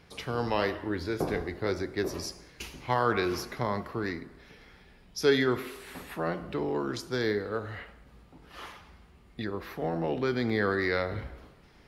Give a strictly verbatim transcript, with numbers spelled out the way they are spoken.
termite resistant because it gets as hard as concrete. So your front door's there, your formal living area